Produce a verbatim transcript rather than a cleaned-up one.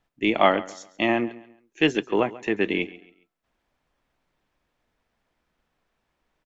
the arts, and physical activity.